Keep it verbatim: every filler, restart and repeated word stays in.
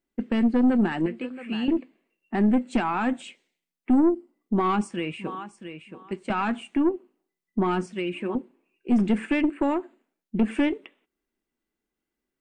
depends on the magnetic field and the charge to mass ratio. Mass ratio. The charge to mass ratio is different for different